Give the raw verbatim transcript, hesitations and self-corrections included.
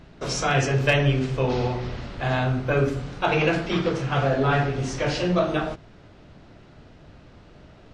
Size a venue for um, both having enough people to have a lively discussion, but not